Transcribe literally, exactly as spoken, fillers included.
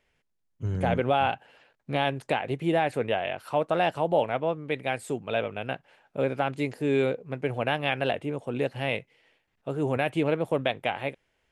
อืกลายเป็นว่างานกะที่พี่ได้ส่วนใหญ่อะเขาตอนแรกเขาบอกนะว่ามันเป็นการสุ่มอะไรแบบนั้นอะเออแต่ตามจริงคือมันเป็นหัวหน้างานนั่นแหละที่เป็นคนเลือกให้ก็คือหัวหน้าทีมเขาได้เป็นคนแบ่งกะให้